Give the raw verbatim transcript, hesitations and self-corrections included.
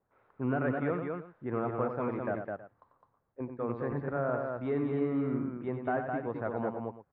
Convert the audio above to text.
en una región y en una fuerza militar. Entonces entras bien, bien, bien táctico, o sea, como, como